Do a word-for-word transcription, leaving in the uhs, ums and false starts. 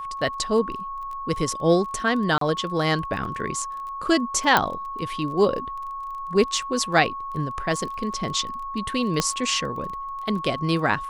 that Toby, with his old-time knowledge of land boundaries, could tell, if he would, which was right in the present contention between Mister Sherwood and Gedney Raffer.